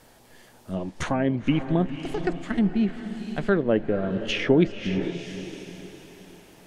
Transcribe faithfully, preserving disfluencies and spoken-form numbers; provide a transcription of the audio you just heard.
Um, Prime Beef Month? What the fuck is Prime Beef? I've heard of like um, Choice Beef.